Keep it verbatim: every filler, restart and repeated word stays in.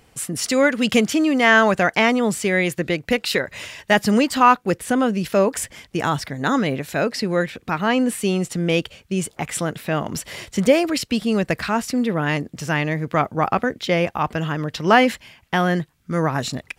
Stewart, we continue now with our annual series, The Big Picture. That's when we talk with some of the folks, the Oscar-nominated folks, who worked behind the scenes to make these excellent films. Today, we're speaking with the costume designer who brought Robert J. Oppenheimer to life, Ellen Mroznik.